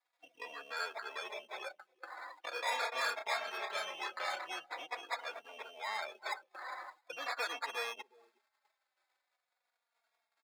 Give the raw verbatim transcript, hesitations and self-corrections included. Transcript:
in your marriage relationship. And it is hard to understand what God would teach us, husbands and wives. But this study today